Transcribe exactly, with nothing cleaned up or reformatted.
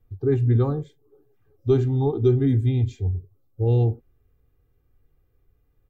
três bilhões. dois mil e vinte, com